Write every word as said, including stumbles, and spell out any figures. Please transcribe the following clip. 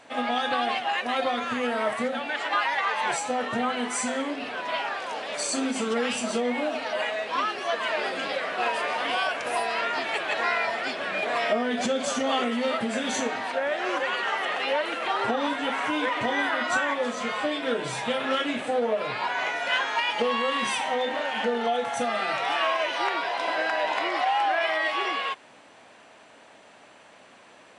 My back, my back here after. We'll start pointing soon. As soon as the race is over. Alright, Judge Strong, you're in position. Pulling your feet, pulling your toes, your fingers. Get ready for the race of your lifetime.